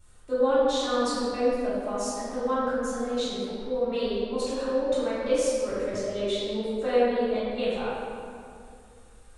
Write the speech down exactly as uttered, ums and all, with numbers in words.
The one chance for both of us, and the one consolation for poor me, was to hold to my desperate resolution more firmly than ever.